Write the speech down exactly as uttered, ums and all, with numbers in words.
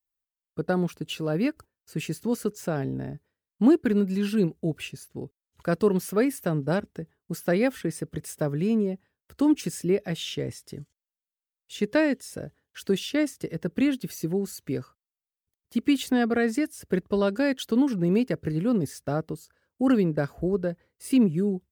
Потому что человек – существо социальное. Мы принадлежим обществу, в котором свои стандарты, устоявшиеся представления, в том числе о счастье. Считается, что счастье – это прежде всего успех. Типичный образец предполагает, что нужно иметь определенный статус, уровень дохода, семью,